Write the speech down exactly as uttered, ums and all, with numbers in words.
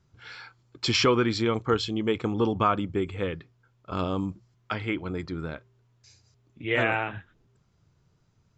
To show that he's a young person, you make him little body, big head. Um, I hate when they do that. Yeah.